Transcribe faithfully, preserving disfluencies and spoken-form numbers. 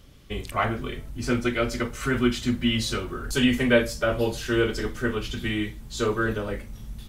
privately. You said it's like it's like a privilege to be sober. So do you think that's that holds true, that it's like a privilege to be sober and to like